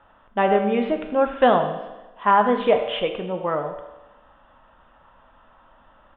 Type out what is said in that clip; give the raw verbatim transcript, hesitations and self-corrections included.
Neither music nor films have as yet shaken the world.